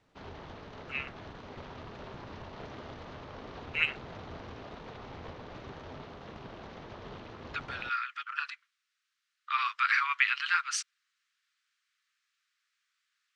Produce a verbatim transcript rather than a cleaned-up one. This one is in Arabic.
إمم. إمم. طب ال البالونة دي آه، ب هو بيقللها بس